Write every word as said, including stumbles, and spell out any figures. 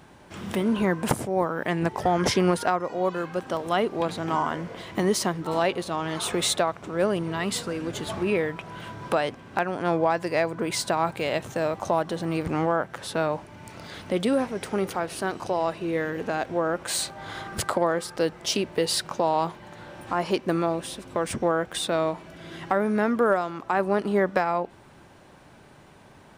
been here before and the claw machine was out of order, but the light wasn't on, and this time the light is on and it's restocked really nicely, which is weird, but I don't know why the guy would restock it if the claw doesn't even work. So they do have a twenty-five cent claw here that works. Of course, the cheapest claw I hate the most, of course, works. So I remember um I went here about